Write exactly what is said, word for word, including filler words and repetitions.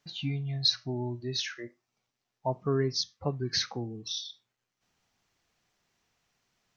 West Union School District operates public schools.